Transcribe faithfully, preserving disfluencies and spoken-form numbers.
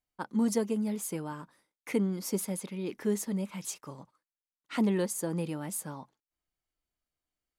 무저갱 열쇠와 큰 쇠사슬을 그 손에 가지고 하늘로서 내려와서